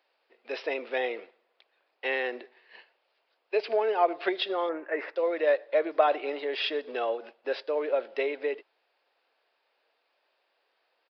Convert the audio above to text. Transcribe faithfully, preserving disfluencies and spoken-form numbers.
the same vein. And this morning I'll be preaching on a story that everybody in here should know, the story of David